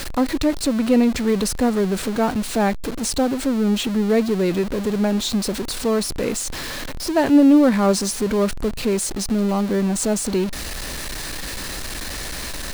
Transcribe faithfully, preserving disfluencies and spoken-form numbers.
Architects are beginning to rediscover the forgotten fact that the style of a room should be regulated by the dimensions of its floor space, so that in the newer houses the dwarf bookcase is no longer a necessity.